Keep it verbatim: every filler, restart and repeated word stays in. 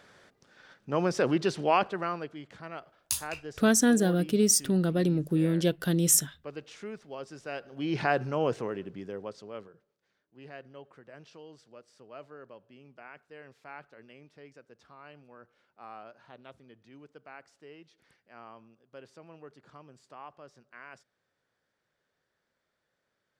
Twasanze abakristu nga bali mu kuyonja kkanisa. We had no credentials whatsoever about being back there. In fact, our name tags at the time were uh, had nothing to do with the backstage. Um, but if someone were to come and stop us and ask,